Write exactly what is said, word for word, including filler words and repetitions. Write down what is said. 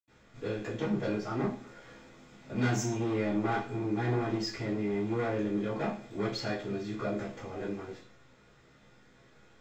ቅድም ገለጻ ነው እና እዚህ ማኑዋሊ ስካን ዩአርኤል የሚለው ጋር ዌብሳይቱን እዚሁ ጋር እንከተዋለን ማለት ነው